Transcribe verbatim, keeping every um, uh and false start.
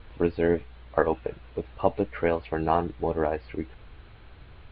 reserve are open, with public trails for non-motorized recreation.